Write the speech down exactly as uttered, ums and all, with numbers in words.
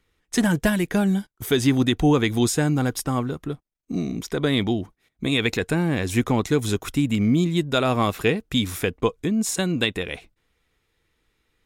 Tu sais, dans le temps à l'école, là, vous faisiez vos dépôts avec vos scènes dans la petite enveloppe. Là. Hum, c'était bien beau. Mais avec le temps, à ce vieux compte-là vous a coûté des milliers de dollars en frais, puis vous ne faites pas une scène d'intérêt.